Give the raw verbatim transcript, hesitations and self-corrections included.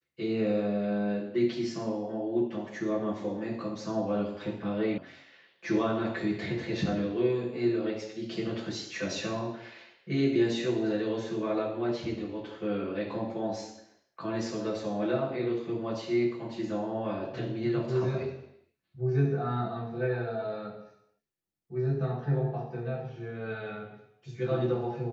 et heu, dès qu'ils sont en route, donc tu vas m'informer, comme ça on va leur préparer, tu vois, un accueil très, très chaleureux et leur expliquer notre situation et bien sûr, vous allez recevoir la moitié de votre, heu, récompense quand les soldats seront là et l'autre moitié quand ils auront, heu, terminé leur Vous êtes, travail. vous êtes un, un vrai, euh, vous êtes un très bon partenaire. Je, je suis ravi d'avoir fait